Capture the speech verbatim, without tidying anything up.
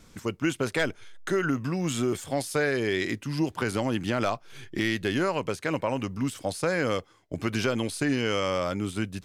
Une fois de plus, Pascal, que le blues français est toujours présent et bien là. Et d'ailleurs, Pascal, en parlant de blues français, euh, on peut déjà annoncer euh, à nos auditeurs